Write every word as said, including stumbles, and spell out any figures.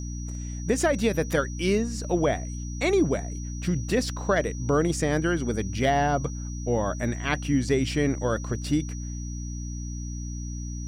This idea that there is a way, any way, to discredit Bernie Sanders with a jab or an accusation or a critique,